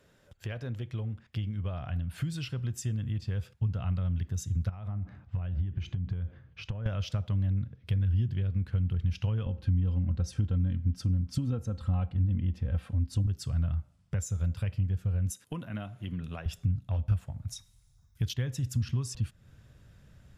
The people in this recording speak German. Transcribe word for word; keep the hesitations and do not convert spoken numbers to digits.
Wertentwicklung gegenüber einem physisch replizierenden E T F. Unter anderem liegt das eben daran, weil hier bestimmte Steuererstattungen generiert werden können durch eine Steueroptimierung und das führt dann eben zu einem Zusatzertrag in dem E T F und somit zu einer besseren Tracking-Differenz und einer eben leichten Outperformance. Jetzt stellt sich zum Schluss die